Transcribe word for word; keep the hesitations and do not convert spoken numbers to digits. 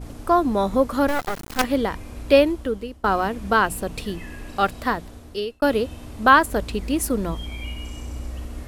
ଏକ ମହୋଘର ଅର୍ଥ ହେଲା ଟେନ୍ ଟୁ ଦି ପାୱାର ବାଷଠି ଅର୍ଥାତ୍ ଏକରେ ବାଷଠିଟି ଶୂନ।